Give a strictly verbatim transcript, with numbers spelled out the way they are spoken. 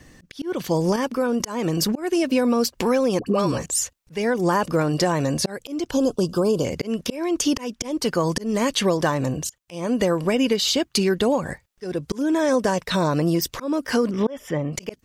Beautiful lab-grown diamonds worthy of your most brilliant moments. Their lab-grown diamonds are independently graded and guaranteed identical to natural diamonds. And they're ready to ship to your door. Go to Blue Nile dot com and use promo code LISTEN to get